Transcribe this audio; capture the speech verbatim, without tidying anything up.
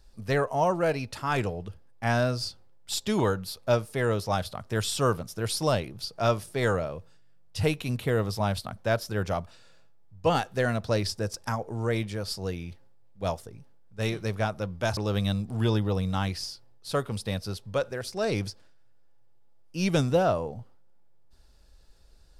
they're already titled as stewards of Pharaoh's livestock. They're servants. They're slaves of Pharaoh, taking care of his livestock. That's their job. But they're in a place that's outrageously wealthy. They, they've got the best living in really, really nice circumstances, but they're slaves, even though